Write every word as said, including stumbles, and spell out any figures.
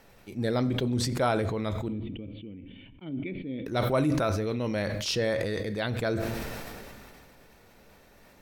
nell'ambito musicale con alcune situazioni, anche se la qualità secondo me c'è ed è anche al